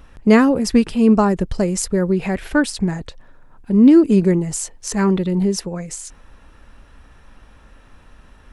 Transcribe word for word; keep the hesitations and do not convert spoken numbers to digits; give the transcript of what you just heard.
Now, as we came by the place where we had first met, a new eagerness sounded in his voice.